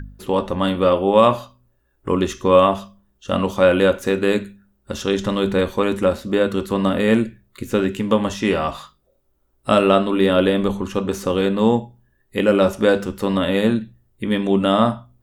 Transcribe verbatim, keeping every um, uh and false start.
צורת המים והרוח, לא לשכוח שאנו חיילי הצדק, אשר יש לנו את היכולת להשביע את רצון האל כצדיקים במשיח. אל לנו להיעלם בחולשות בשרנו, אלא להשביע את רצון האל עם אמונה